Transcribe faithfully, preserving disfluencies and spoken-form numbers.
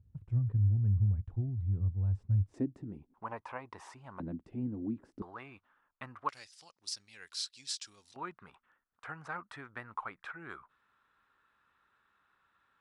The drunken woman whom I told you of last night said to me, when I tried to see him and obtain a week's delay, and what I thought was a mere excuse to avoid me, turns out to have been quite true.